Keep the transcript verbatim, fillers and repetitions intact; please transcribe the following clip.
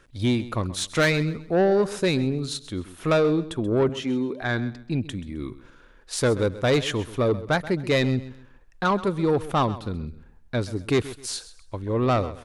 Ye constrain all things to flow towards you and into you, so that they shall flow back again out of your fountain as the gifts of your love.